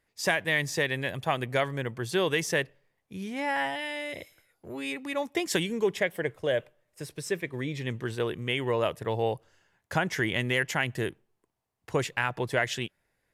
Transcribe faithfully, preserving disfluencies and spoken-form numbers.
sat there and said, and I'm talking the government of Brazil, they said, yeah, we we don't think so. You can go check for the clip. It's a specific region in Brazil. It may roll out to the whole country, and they're trying to push Apple to actually